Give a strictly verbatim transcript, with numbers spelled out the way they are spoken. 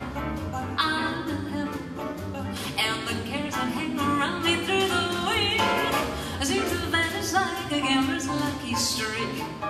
I'm the heaven, and the cares that hang around me through the week seem to vanish like a gambler's lucky streak.